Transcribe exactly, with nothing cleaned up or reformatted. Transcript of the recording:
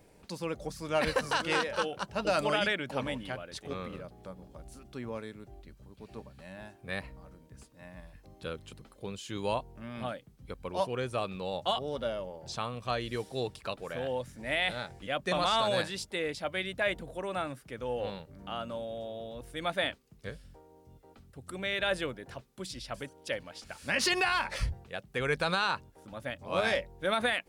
とそれこすられ続けただ怒られるために言われてキャッチコピーだったのがずっと言われるっていうこういうことが ね, ねあるんですね。じゃあちょっと今週は、うん、やっぱり恐山の上海旅行記かこれ。そうですね、ねやっぱ満を持して喋りたいところなんですけど、うん、あのー、すいませんえ匿名ラジオでタップし喋っちゃいました。何しんだやってくれたな。すいませんおいすいません